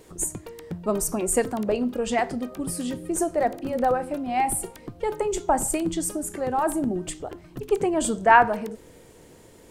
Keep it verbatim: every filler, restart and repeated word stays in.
Vamos conhecer também um projeto do curso de Fisioterapia da U F M S, que atende pacientes com esclerose múltipla e que tem ajudado a reduzir